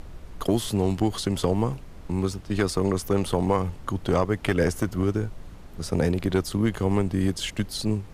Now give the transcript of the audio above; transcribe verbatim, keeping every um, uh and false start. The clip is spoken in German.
großen Umbruchs im Sommer. Man muss natürlich auch sagen, dass da im Sommer gute Arbeit geleistet wurde. Da sind einige dazugekommen, die jetzt stützen,